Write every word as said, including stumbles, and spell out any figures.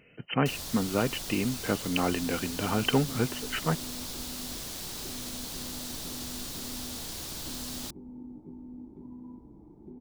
bezeichnet man seitdem Personal in der Rinderhaltung als Schwein.